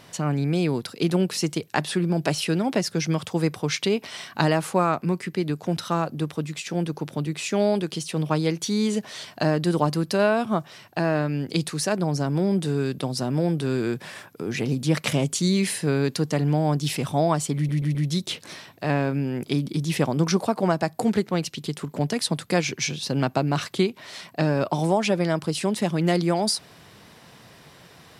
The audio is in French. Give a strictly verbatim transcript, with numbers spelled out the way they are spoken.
dessins animés et autres. Et donc, c'était absolument passionnant parce que je me retrouvais projetée à la fois m'occuper de contrats de production, de coproduction, de questions de royalties, euh, de droits d'auteur, euh, et tout ça dans un monde, dans un monde euh, j'allais dire créatif, euh, totalement différent, assez ludique euh, et, et différent. Donc, je crois qu'on ne m'a pas complètement expliqué tout le contexte. En tout cas, je, je, ça ne m'a pas marqué. Euh, en revanche, j'avais l'impression de faire une alliance